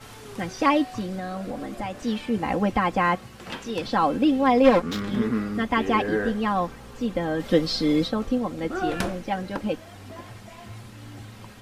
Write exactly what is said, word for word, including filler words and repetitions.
那下一集呢，我们再继续来为大家介绍另外六题。嗯、那大家一定要记得准时收听我们的节目，这样就可以